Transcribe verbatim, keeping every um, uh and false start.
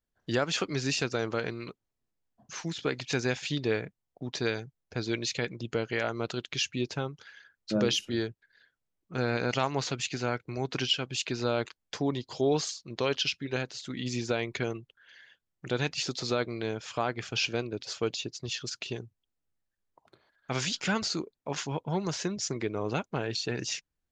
Ja, aber ich wollte mir sicher sein, weil in Fußball gibt es ja sehr viele gute Persönlichkeiten, die bei Real Madrid gespielt haben. Zum Ja, das stimmt. Beispiel äh, Ramos habe ich gesagt, Modric habe ich gesagt, Toni Kroos, ein deutscher Spieler hättest du easy sein können. Und dann hätte ich sozusagen eine Frage verschwendet. Das wollte ich jetzt nicht riskieren. Aber wie kamst du auf Ho- Homer Simpson genau? Sag mal, ich, ich